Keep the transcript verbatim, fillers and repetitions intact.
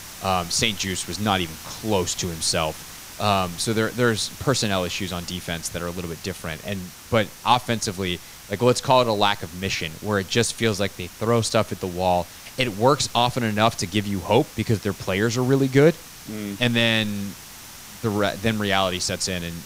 um, Saint Juste was not even close to himself. Um, so there, there's personnel issues on defense that are a little bit different. And but offensively, like let's call it a lack of mission, where it just feels like they throw stuff at the wall. It works often enough to give you hope because their players are really good, mm. and then the re then reality sets in, and